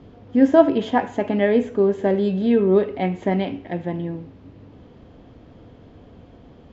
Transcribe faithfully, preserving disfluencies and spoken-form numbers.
Yusof Ishak Secondary School Selegie Road and Sennett Avenue